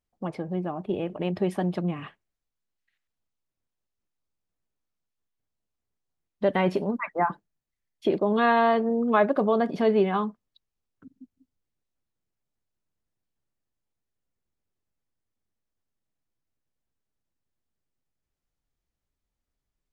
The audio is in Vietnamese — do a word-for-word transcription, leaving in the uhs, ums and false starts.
Ngoài trời hơi gió thì em bọn em thuê sân trong nhà. Đợt này chị cũng rảnh à? Chị cũng à, ngoài pickleball ra chị chơi gì nữa không?